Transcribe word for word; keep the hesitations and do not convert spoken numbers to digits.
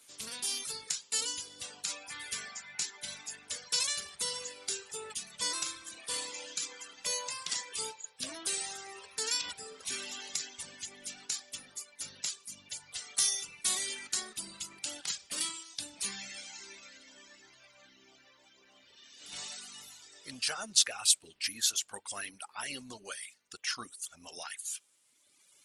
In John's Gospel, Jesus proclaimed, "I am the way, the truth, and the life."